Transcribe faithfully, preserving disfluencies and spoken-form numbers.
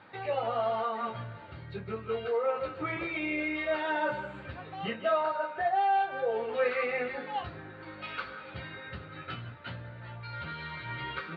To build a world between us, you know that they won't win.